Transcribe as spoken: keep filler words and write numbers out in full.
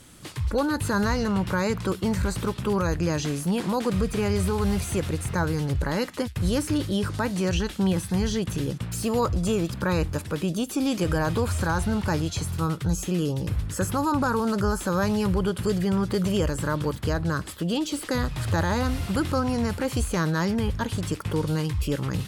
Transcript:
По национальному проекту «Инфраструктура для жизни» могут быть реализованы все представленные проекты, если их поддержат местные жители. Всего девять проектов-победителей для городов с разным количеством населения. В Сосновом Бору на голосование будут выдвинуты две разработки. Одна студенческая, вторая выполненная профессиональной архитектурной фирмой.